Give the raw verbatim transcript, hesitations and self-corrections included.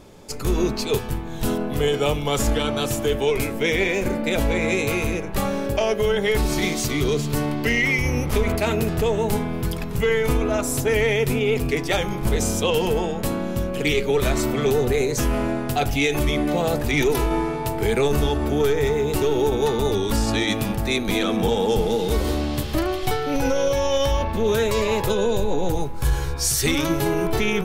Escucho, me dan más ganas de volverte a ver. Hago ejercicios, pinto y canto. Veo la serie que ya empezó. Riego las flores aquí en mi patio, pero no puedo sin ti, mi amor. No puedo sin ti.